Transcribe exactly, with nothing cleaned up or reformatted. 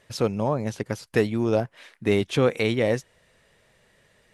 Eso no, en este caso te ayuda. De hecho, ella es